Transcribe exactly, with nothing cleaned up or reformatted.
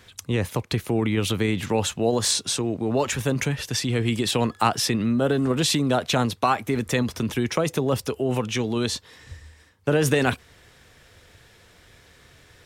Yeah, thirty-four years of age, Ross Wallace. So we'll watch with interest to see how he gets on at St Mirren. We're just seeing that chance back. David Templeton through, tries to lift it over Joe Lewis. There is then a